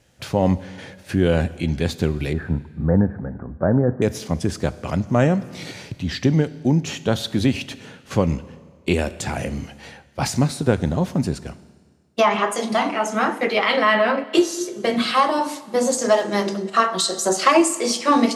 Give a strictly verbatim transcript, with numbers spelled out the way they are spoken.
Plattform für Investor Relation Management. Und bei mir ist jetzt Franziska Brandmeier, die Stimme und das Gesicht von Airtime. Was machst du da genau, Franziska? Ja, herzlichen Dank erstmal für die Einladung. Ich bin Head of Business Development und Partnerships. Das heißt, ich kümmere mich